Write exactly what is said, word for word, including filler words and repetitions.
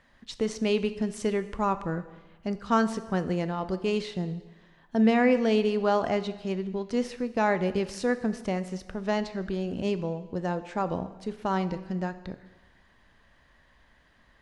this may be considered proper, and consequently an obligation. A married lady, well educated, will disregard it if circumstances prevent her being able, without trouble, to find a conductor.